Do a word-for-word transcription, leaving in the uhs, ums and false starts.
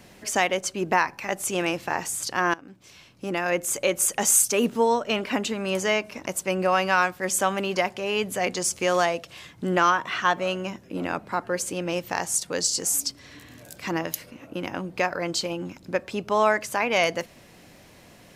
Excited to be back at C M A Fest. Um, you know, it's it's a staple in country music. It's been going on for so many decades. I just feel like not having, you know, a proper C M A Fest was just kind of, you know, gut-wrenching. But people are excited.